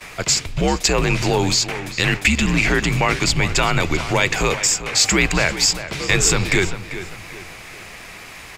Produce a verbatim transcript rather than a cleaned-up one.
More telling blows and repeatedly hurting Marcos Maidana with right hooks, straight lefts, and some good